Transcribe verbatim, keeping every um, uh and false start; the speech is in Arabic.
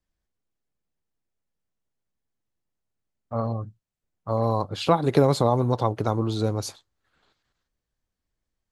اه. اه اشرح لي كده مثلا، عامل مطعم كده، اعمله ازاي مثلا؟